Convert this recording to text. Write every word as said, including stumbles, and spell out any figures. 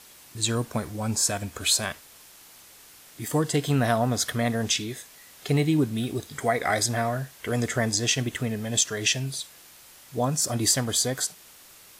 zero point one seven percent. Before taking the helm as Commander-in-Chief, Kennedy would meet with Dwight Eisenhower during the transition between administrations, once on December sixth,